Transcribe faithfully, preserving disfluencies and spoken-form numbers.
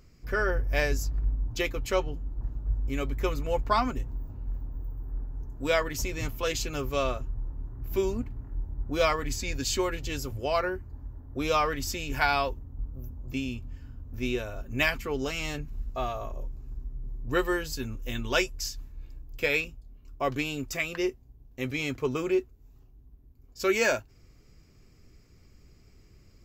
occur as Jacob Trouble, you know, becomes more prominent. We already see the inflation of uh, food. We already see the shortages of water. We already see how the the uh, natural land, uh, rivers and, and lakes, okay, are being tainted and being polluted. So yeah,